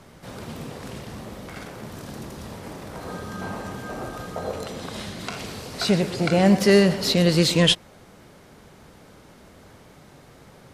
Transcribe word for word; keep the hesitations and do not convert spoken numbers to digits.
senhora Presidente, senhoras e senhores